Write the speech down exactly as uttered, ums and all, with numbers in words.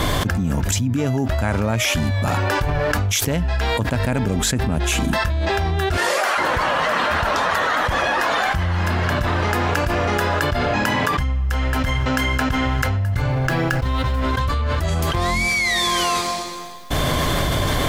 příběhu Karla Šípa. Čte Otakar Brousek mladší.